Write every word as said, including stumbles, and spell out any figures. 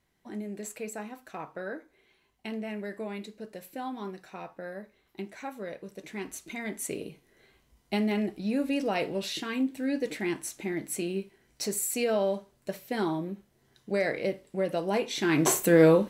And in this case I have copper, and then we're going to put the film on the copper and cover it with the transparency. And then U V light will shine through the transparency to seal the film where it where the light shines through,